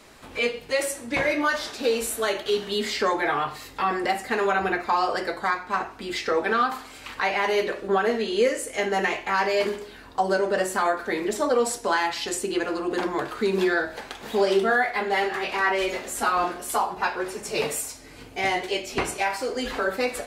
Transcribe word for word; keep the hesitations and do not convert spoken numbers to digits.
It, this very much tastes like a beef stroganoff. Um, that's kind of what I'm going to call it, like a crock pot beef stroganoff. I added one of these, and then I added a little bit of sour cream, just a little splash, just to give it a little bit of more creamier flavor. And then I added some salt and pepper to taste, and it tastes absolutely perfect.